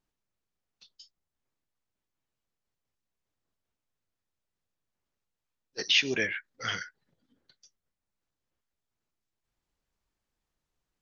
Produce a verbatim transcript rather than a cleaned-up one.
del shooter. Ajá.